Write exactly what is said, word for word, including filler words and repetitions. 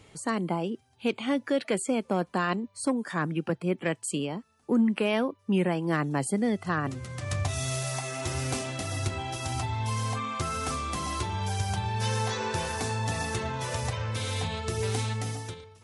ซานไดเฮ็ดให้เกิดกระแสต่อต้านสงครามอยู่ประเทศรัสเซียอุ่นแก้วมีรายงานมาเสนอทาน